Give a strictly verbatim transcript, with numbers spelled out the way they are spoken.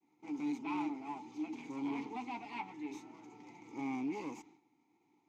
Look, look at the African. Um, yes.